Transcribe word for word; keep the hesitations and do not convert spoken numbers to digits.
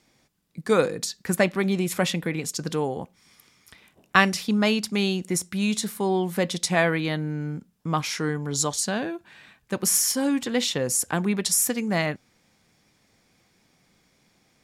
good because they bring you these fresh ingredients to the door. And he made me this beautiful vegetarian mushroom risotto that was so delicious. And we were just sitting there.